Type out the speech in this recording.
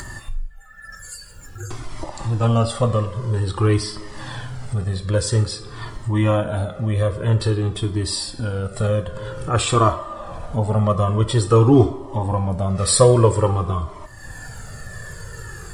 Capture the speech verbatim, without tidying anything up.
With Allah's fadl, with His grace, with His blessings, we are uh, we have entered into this uh, third Ashra of Ramadan, which is the ruh of Ramadan, the soul of Ramadan.